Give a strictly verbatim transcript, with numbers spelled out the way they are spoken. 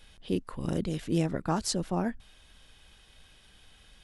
He could if he ever got so far.